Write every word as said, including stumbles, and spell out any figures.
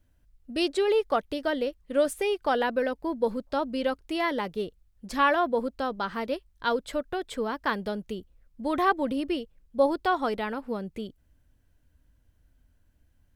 ବିଜୁଳି କଟିଗଲେ ରୋଷେଇ କଲାବେଳକୁ ବହୁତ ବିରକ୍ତିଆ ଲାଗେ, ଝାଳ ବହୁତ ବାହାରେ ଆଉ ଛୋଟ ଛୁଆ କାନ୍ଦନ୍ତି, ବୁଢ଼ାବୁଢ଼ୀ ବି ବହୁତ ହଇରାଣ ହୁଅନ୍ତି ।